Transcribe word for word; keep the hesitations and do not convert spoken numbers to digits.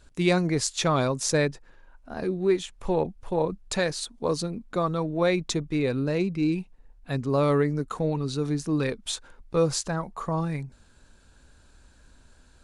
The youngest child said, "I wish poor, poor Tess wasn't gone away to be a lady," and lowering the corners of his lips, burst out crying.